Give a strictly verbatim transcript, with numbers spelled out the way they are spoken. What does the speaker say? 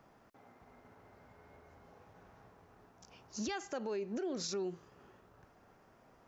Я с тобой дружу.